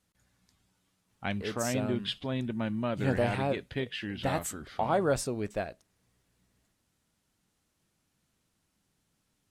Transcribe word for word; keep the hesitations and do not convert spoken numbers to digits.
I'm it's, trying um, to explain to my mother you know, how have, to get pictures off her phone. I wrestle with that.